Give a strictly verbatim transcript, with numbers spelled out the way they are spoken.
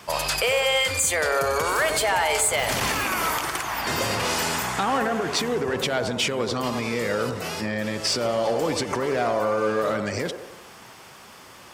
It's Rich Eisen. Hour number two of the Rich Eisen Show is on the air, and it's uh, always a great hour in the history.